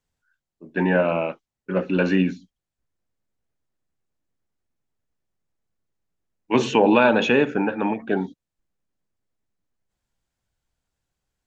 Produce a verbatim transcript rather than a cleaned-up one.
والدنيا تبقى في اللذيذ. بص والله انا شايف ان احنا ممكن.